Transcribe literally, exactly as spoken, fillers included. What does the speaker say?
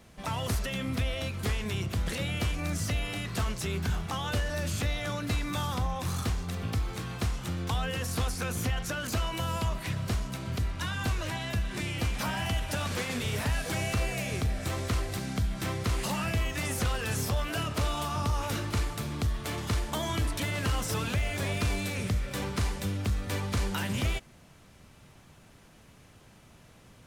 Aus dem Weg, wenn die Regen sieht und die alle schön und immer hoch. Alles, was das Herz also mag. I'm happy. Heute bin ich happy. Heute ist alles wunderbar. Und genauso lebe ich. Ein